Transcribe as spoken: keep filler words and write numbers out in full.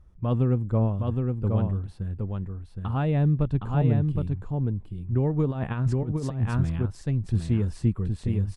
Mother of God, Mother of the God, Wanderer said, the Wanderer said, I am but a common I am king, but a common king, nor will I ask, nor will I ask what saints to see a secret to see a